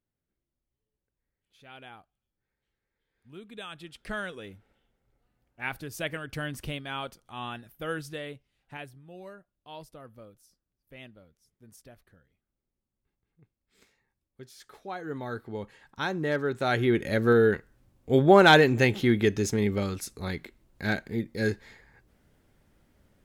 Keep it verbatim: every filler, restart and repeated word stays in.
Shout out. Luka Doncic currently, after second returns came out on Thursday, has more All-Star votes, fan votes, than Steph Curry. Which is quite remarkable. I never thought he would ever... Well, one, I didn't think he would get this many votes. Like, uh, uh,